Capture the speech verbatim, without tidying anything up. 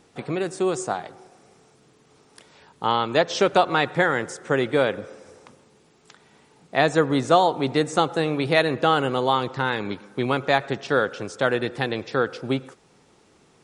I committed suicide. Um, that shook up my parents pretty good. As a result, we did something we hadn't done in a long time. We, we went back to church and started attending church weekly.